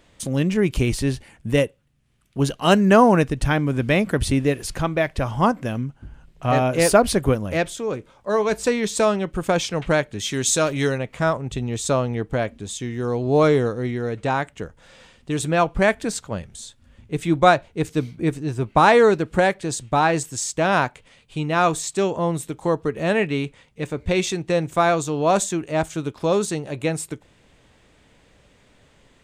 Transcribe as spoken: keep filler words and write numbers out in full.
injury cases that was unknown at the time of the bankruptcy that has come back to haunt them uh, ab- subsequently. Absolutely. Or let's say you're selling a professional practice. You're sell- you're an accountant and you're selling your practice, or you're a lawyer, or you're a doctor. There's malpractice claims. If you buy, if the if the buyer of the practice buys the stock, he now still owns the corporate entity. If a patient then files a lawsuit after the closing against the